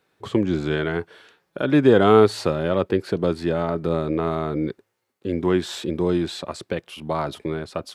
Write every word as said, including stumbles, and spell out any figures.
Costumo dizer, né, a liderança, ela tem que ser baseada na em dois em dois aspectos básicos, né, satis